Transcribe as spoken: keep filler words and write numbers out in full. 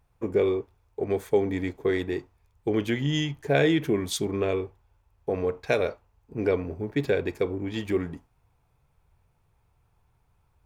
gal omo fawndiri koyɗe omo jogi kayitol surnal omo tara ngam humpitade kabaruji jolɗi.